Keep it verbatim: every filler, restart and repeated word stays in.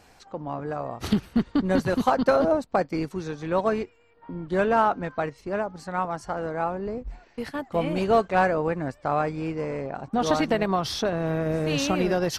como hablaba. Nos dejó a todos patidifusos y luego yo la me pareció la persona más adorable. Fíjate. Conmigo, claro, bueno, estaba allí de actuando. No sé si tenemos eh, sí. sonido de su